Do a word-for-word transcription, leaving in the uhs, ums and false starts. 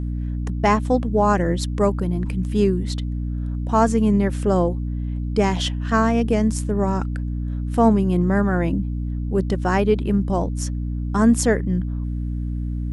the baffled waters, broken and confused, pausing in their flow, dash high against the rock, foaming and murmuring, with divided impulse, uncertain